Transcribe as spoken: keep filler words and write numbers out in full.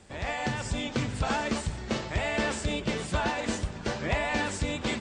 É assim que faz.